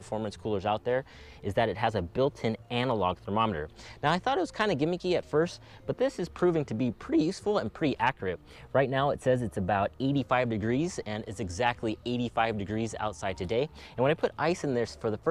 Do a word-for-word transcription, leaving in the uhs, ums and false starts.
performance coolers out there is that it has a built-in analog thermometer. Now I thought it was kind of gimmicky at first, but this is proving to be pretty useful and pretty accurate. Right now it says it's about eighty-five degrees and it's exactly eighty-five degrees outside today. And when I put ice in there for the first